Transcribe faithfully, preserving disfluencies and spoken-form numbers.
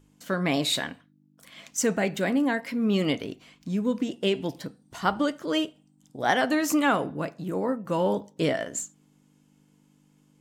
transformation. So by joining our community, you will be able to publicly let others know what your goal is.